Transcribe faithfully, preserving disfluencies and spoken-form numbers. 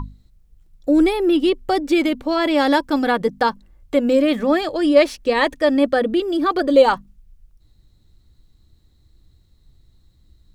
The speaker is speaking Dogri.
उ'नें मिगी भज्जे दे फुहारे आह्‌ला कमरा दित्ता ते मेरे रोहें होइयै शकैत करने पर बी निं हा बदलेआ।